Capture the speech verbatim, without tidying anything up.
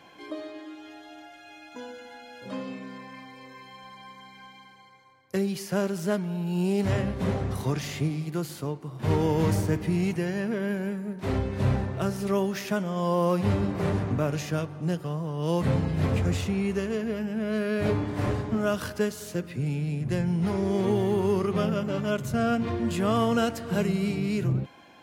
ای سرزمین خورشید و صبح و سپیده، از روشنایی بر شب نقابی کشیده، رخت سپید نور بر تن، جانت حریر